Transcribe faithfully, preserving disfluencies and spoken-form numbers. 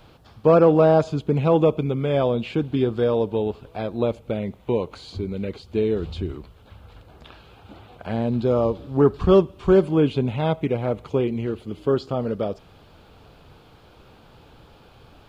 but alas has been held up in the mail and should be available at Left Bank Books in the next day or two. And uh, we're pri privileged and happy to have Clayton here for the first time in about